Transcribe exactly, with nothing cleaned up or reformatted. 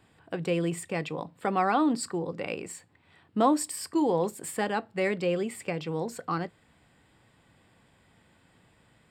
of daily schedule from our own school days. Most schools set up their daily schedules on a